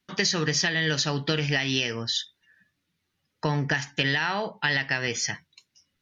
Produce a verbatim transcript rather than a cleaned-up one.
sobresalen los autores gallegos, con Castelao a la cabeza.